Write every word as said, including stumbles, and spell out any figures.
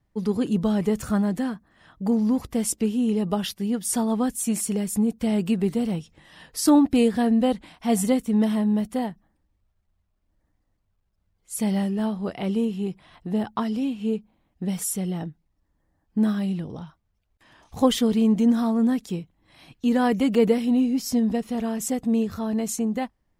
olduğu ibadətxanada qulluq təsbihi ilə başlayıb salavat silsiləsini təqib edərək, son Peyğəmbər Həzrəti Məhəmmədə səllallahu əleyhi və aleyhi və sələm nail ola. Xoş o rindin halına ki, iradə qədəhini hüsn və fərasət meyxanəsində